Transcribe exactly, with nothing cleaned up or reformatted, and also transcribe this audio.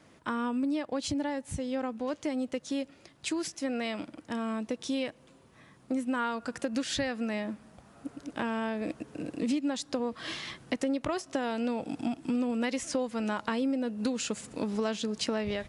Мне очень нравятся ее работы, они такие чувственные, такие, не знаю, как-то душевные. Видно, что это не просто ну, ну, нарисовано, а именно душу вложил человек.